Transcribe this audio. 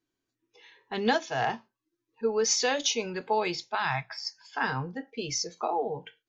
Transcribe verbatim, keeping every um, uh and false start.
Another, who was searching the boys' bags, found the piece of gold.